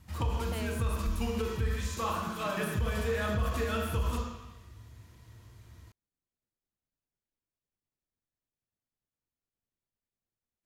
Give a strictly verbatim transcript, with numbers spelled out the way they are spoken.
Kompensierst das mit hundert wirklich schwachen Kreis. Jetzt meinte er, macht er ernst, doch